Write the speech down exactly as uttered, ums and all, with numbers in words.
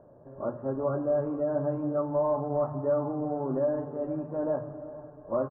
وأشهد أن لا إله إلا الله وحده لا شريك له